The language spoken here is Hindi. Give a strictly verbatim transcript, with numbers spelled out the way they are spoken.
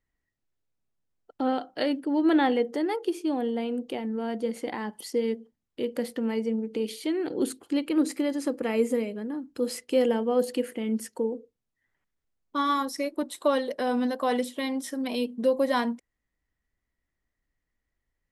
अ, एक वो बना लेते हैं ना किसी ऑनलाइन कैनवा जैसे ऐप से, एक कस्टमाइज इनविटेशन उस, लेकिन उसके लिए तो सरप्राइज रहेगा ना, तो उसके अलावा उसके फ्रेंड्स को। हाँ, उसके कुछ कॉल अ, मतलब कॉलेज फ्रेंड्स में एक दो को जानती